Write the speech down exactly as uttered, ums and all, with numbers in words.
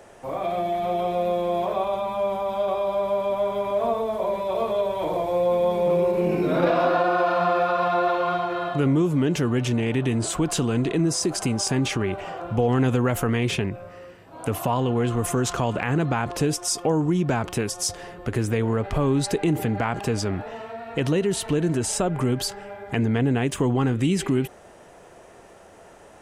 The movement originated in Switzerland in the sixteenth century, born of the Reformation. The followers were first called Anabaptists or Rebaptists because they were opposed to infant baptism. It later split into subgroups, and the Mennonites were one of these groups.